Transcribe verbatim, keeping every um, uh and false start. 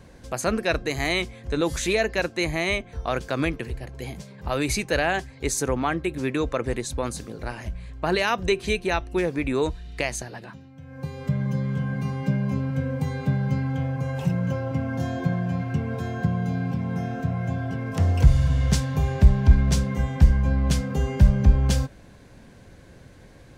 पसंद करते हैं तो लोग शेयर करते हैं और कमेंट भी करते हैं। और इसी तरह इस रोमांटिक वीडियो पर भी रिस्पॉन्स मिल रहा है। पहले आप देखिए कि आपको यह वीडियो कैसा लगा।